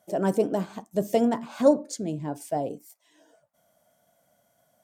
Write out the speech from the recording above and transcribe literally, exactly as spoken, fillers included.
And I think the, the thing that helped me have faith